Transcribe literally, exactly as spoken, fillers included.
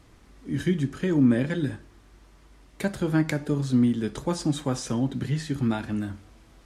Rue du Pré aux Merles, quatre-vingt-quatorze mille trois cent soixante Bry-sur-Marne